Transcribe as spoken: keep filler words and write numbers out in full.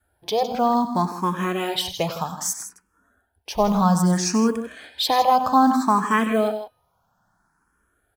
جبر را با خواهرش بخواست. چون حاضر شد، شرکان خواهر را